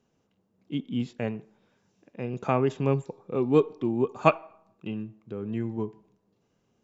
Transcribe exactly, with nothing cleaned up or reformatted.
it is an encouragement for her work to work hard in the new world